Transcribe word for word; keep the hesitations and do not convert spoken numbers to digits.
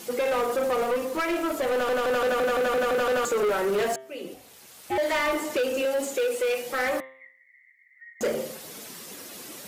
You can also follow me twenty-four seven on on on on on on on on on on your screen. Till then, stay tuned, stay safe, thanks.